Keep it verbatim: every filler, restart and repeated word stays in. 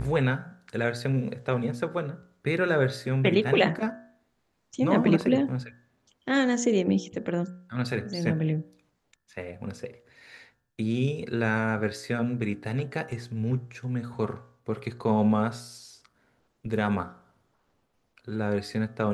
buena, la versión estadounidense es buena, pero la versión ¿Película? británica, ¿Sí, una no, una serie, película? una serie, Ah, una serie, me dijiste, perdón. una serie, Sí, sí, una película. sí, una serie. Y la versión británica es mucho mejor, porque es como más drama. La versión estadounidense